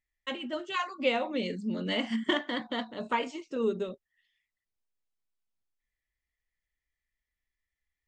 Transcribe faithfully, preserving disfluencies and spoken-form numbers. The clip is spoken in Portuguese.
Maridão de aluguel mesmo, né? Faz de tudo.